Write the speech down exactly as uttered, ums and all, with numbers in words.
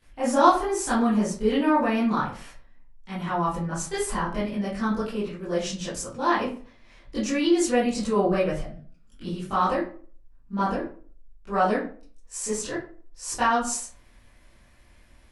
As often as someone has been in our way in life, and how often must this happen in the complicated relationships of life, the dream is ready to do away with him, be he father, mother, brother, sister, spouse,